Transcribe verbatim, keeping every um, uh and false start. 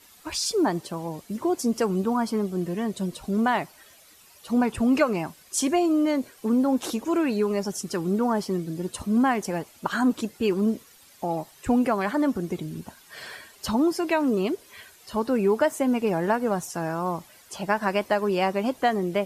훨씬 많죠. 이거 진짜 운동하시는 분들은 전 정말 정말 존경해요. 집에 있는 운동 기구를 이용해서 진짜 운동하시는 분들은 정말 제가 마음 깊이 운, 어, 존경을 하는 분들입니다. 정수경님, 저도 요가쌤에게 연락이 왔어요. 제가 가겠다고 예약을 했다는데